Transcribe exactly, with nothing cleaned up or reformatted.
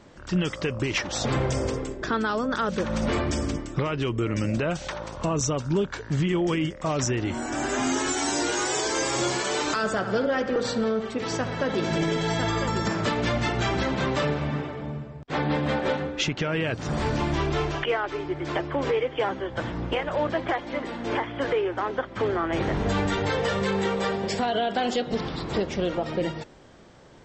beş yüz. Kanalın adı. Radyo bölümünde Azadlık V O A Azeri. Azadlık Radyosu'nu TürkSat'ta dinleyin. Şikayet. Qiyabiydi bizdə. Pul verib yazırdıq. Yəni orada təhsil, təhsil deyildi, ancaq pulla idi. Tifarlardan önce bu tökülür bax belə.